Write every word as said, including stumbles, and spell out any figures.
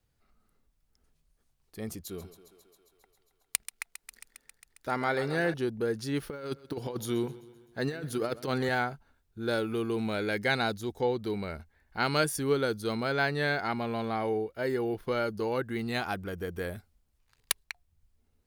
twenty-two. Tamale nye dzogbedzi ƒe toxɔdu, enye du etɔ̃lia le lolome le Ghana dukɔwo dome. Ame siwo le dua me la nye amelɔlawo eye woƒe dɔwɔɖoe nye agbledede.